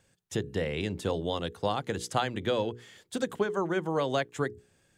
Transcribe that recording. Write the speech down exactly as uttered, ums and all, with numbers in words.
today until one o'clock, and it's time to go to the Cuivre River Electric